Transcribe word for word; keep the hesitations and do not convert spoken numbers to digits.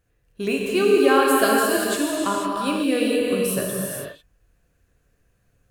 Lithium یا sulphur چھُ اکھ کیمیٲیی عُنصر۔